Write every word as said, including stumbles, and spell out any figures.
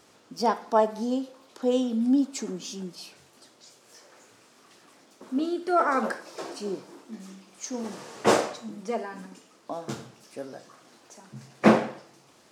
Jakpagi pei mi chumshinji. मी तो आग जी चुम जलाना और जला